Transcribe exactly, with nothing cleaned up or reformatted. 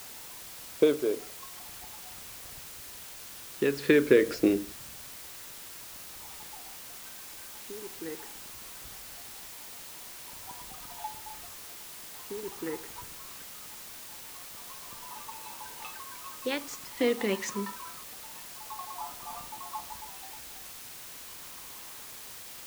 Philpix. Jetzt Philpixen. Philpix. Philpix. Jetzt Philpixen.